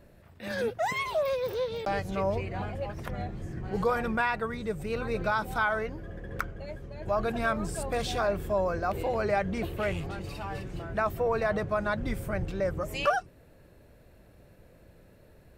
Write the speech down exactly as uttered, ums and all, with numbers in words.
Right now, we're going to Margaritaville. We got foreign. We're going to have special fowl. The fowl are different. The fowl are on a different level. See?